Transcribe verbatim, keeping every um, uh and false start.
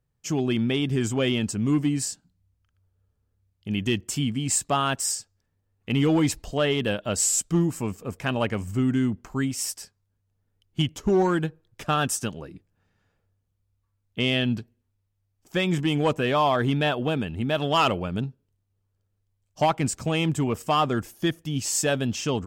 actually made his way into movies, and he did T V spots, and he always played a, a spoof of, of kind of like a voodoo priest. He toured constantly. And things being what they are, he met women. He met a lot of women. Hawkins claimed to have fathered fifty-seven children.